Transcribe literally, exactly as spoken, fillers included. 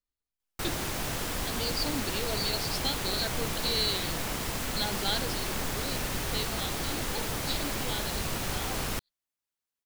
É meio sombrio, é meio assustador, né? Porque nas áreas onde eu fui, teve uma. Eu não tô assistindo claro ali no final.